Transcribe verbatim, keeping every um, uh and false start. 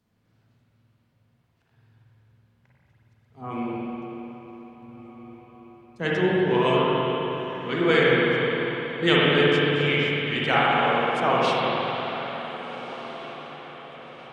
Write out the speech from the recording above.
嗯，在中国有一位很有名的经济学家叫赵熹。